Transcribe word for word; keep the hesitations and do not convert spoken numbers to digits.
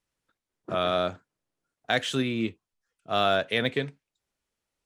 Uh, actually, uh, Anakin.